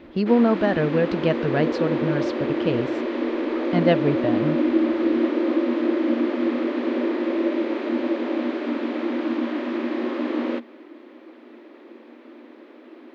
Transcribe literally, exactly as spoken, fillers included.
He will know better where to get the right sort of nurse for the case, and everything.